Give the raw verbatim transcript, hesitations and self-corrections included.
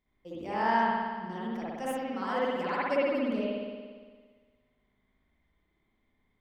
ಅಯ್ಯ, ನನ್ ಕಕ್ಕಸ್ಸಿನ್ ಮಾರಿ ಯಾಕ್ ಬೇಕು ನಿಮ್ಗೆ?